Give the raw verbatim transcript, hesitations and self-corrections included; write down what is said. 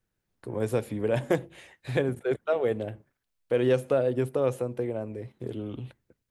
como esa fibra. Está está buena, pero ya está, ya está bastante grande el,